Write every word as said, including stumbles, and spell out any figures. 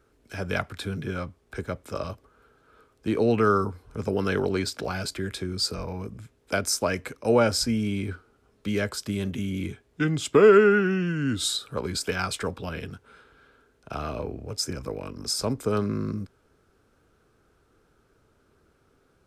had the opportunity to pick up the the older, or the one they released last year too. So that's like O S E B X D and D in space, or at least the astral plane. Uh, what's the other one? Something.